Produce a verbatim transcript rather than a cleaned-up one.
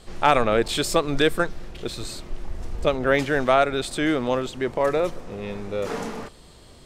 I don't know, it's just something different. This is something Grainger invited us to and wanted us to be a part of, and uh,